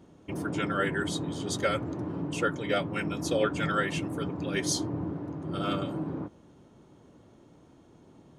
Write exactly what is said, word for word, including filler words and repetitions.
for generators. He's just got strictly got wind and solar generation for the place. Uh,